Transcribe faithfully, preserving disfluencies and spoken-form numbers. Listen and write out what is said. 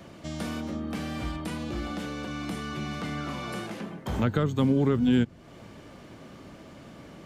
На каждом уровне